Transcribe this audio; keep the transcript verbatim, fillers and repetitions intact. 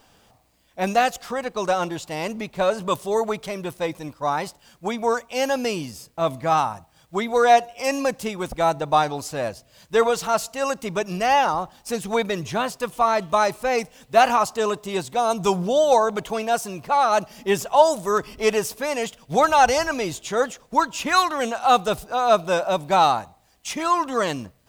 And that's critical to understand, because before we came to faith in Christ, we were enemies of God. We were at enmity with God, the Bible says. There was hostility, but now, since we've been justified by faith, that hostility is gone. The war between us and God is over. It is finished. We're not enemies, church. We're children of the of the of God. Children